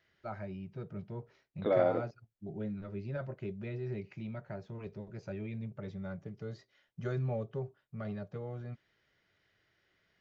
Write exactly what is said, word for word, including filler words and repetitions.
relajadito de pronto en Claro. casa o en la oficina, porque hay veces el clima acá, sobre todo que está lloviendo impresionante, entonces yo en moto, imagínate vos en